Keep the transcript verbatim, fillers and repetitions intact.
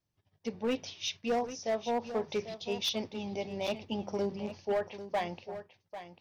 The British built several fortifications in the neck including Fort Franklin.